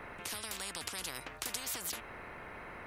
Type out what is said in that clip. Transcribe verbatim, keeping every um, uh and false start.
Color label printer produces